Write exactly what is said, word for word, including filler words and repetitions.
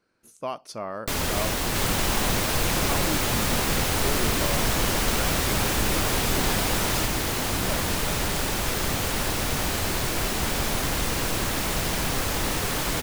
thoughts are about